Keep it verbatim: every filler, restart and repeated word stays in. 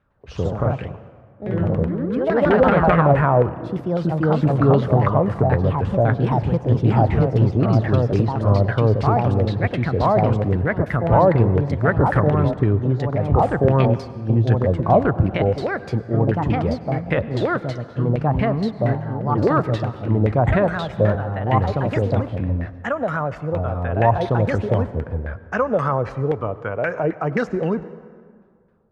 so crushing. Mm-hmm. She was kind of talking about how she feels, she feels, she feels uncomfortable with the fact that she has hit these leaders based on her taking it. She's bargaining with record companies to perform music of other people in order to get hits. It worked. I mean, they got hits, but it worked. I mean, they got hits, but lost some of their self in that. I don't know how I feel about that. Lost some of their self in that. I don't know how I feel about that. I, I, I guess the only